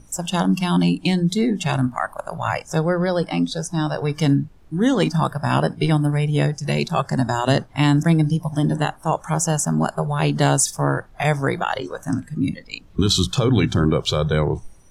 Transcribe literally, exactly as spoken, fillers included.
of Chatham County into Chatham Park with a white. So we're really anxious now that we can really talk about it, be on the radio today talking about it, and bringing people into that thought process and what the white does for everybody within the community. This is totally turned upside down with